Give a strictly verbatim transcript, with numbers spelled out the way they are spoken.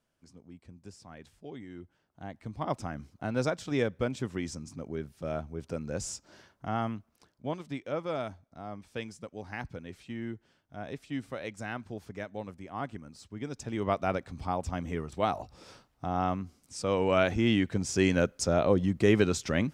that we can decide for you at compile time. And there's actually a bunch of reasons that we've, uh, we've done this. Um, one of the other um, things that will happen if you, uh, if you, for example, forget one of the arguments, we're going to tell you about that at compile time here as well. Um, so uh, here you can see that, uh, oh, you gave it a string.